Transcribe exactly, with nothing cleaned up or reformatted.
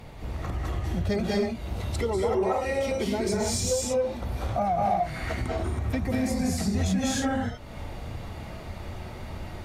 Okay, okay. It's gonna lock it, keep it nice and sealed. Uh, think of this as conditioner.